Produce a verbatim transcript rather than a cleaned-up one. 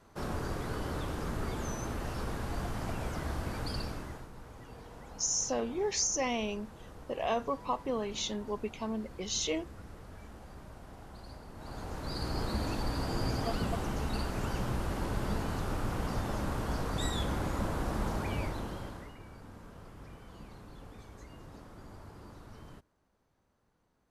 So you're saying that overpopulation will become an issue?